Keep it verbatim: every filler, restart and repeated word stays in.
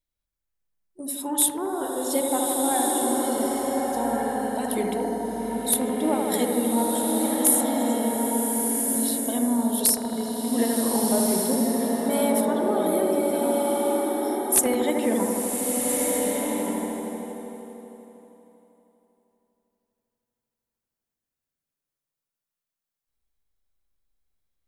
Franchement, j'ai parfois du mal dans le bas du dos, surtout après de longues journées assises. euh, j'ai vraiment, je sens des douleurs en bas du dos, mais franchement, rien de grave. C'est récurrent.